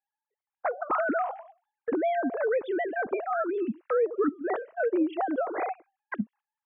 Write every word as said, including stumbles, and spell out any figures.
Command the regiment of the army to recruit men for these gentlemen.